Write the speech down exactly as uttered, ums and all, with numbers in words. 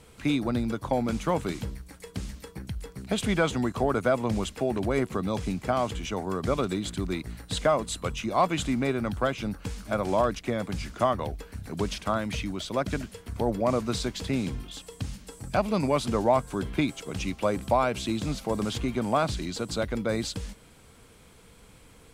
P winning the Coleman Trophy. History doesn't record if Evelyn was pulled away from milking cows to show her abilities to the scouts, but she obviously made an impression at a large camp in Chicago, at which time she was selected for one of the six teams. Evelyn wasn't a Rockford Peach, but she played five seasons for the Muskegon Lassies at second base